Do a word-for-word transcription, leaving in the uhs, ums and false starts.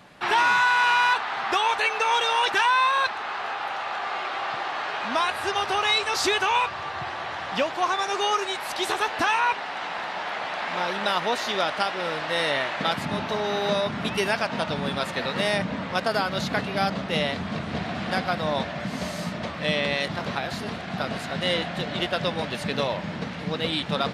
同点ゴールを置いた松本玲のシュート、横浜のゴールに突き刺さった。まあ今星は多分ね松本を見てなかったと思いますけどね、まあ、ただあの仕掛けがあって中の、えー、多分林だったんですかね、入れたと思うんですけど、ここでいいトラップ